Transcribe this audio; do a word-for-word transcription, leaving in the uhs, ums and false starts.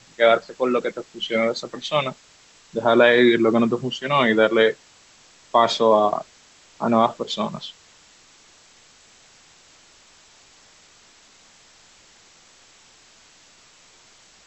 quedarse con lo que te funcionó de esa persona, dejarle ir lo que no te funcionó y darle paso a, a nuevas personas.